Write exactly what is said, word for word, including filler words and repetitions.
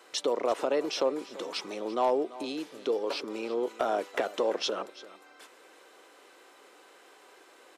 Els dos referents són dos mil nou i dos mil catorze.